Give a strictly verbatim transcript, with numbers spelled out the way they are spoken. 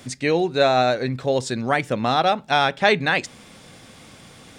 Guild uh, in course in Wraith Armada. Uh, Caden Ace.